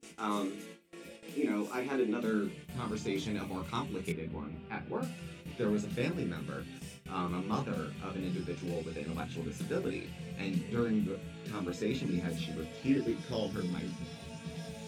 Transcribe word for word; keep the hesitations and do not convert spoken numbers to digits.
Um, you know, I had another conversation, a more complicated one, at work. There was a family member, um, a mother of an individual with intellectual disability, and during the conversation we had, she repeatedly called her my